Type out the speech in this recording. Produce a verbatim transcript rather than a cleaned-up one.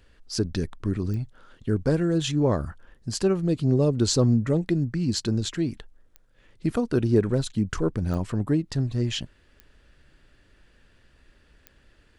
said Dick brutally. "You're better as you are, instead of making love to some drunken beast in the street." He felt that he had rescued Torpenhow from great temptation.